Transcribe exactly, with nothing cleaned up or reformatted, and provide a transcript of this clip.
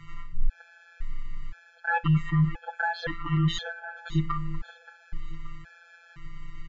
Алиса, покажи мне шарфик.